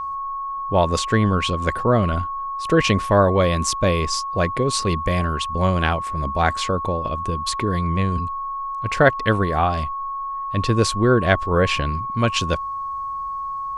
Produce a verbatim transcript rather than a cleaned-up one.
while the streamers of the corona, stretching far away in space like ghostly banners blown out from the black circle of the obscuring moon, attract every eye, and to this weird apparition much of the